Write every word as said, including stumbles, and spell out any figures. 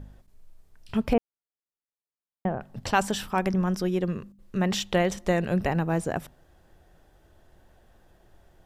Okay. Eine klassische Frage, die man so jedem Mensch stellt, der in irgendeiner Weise erfolgreich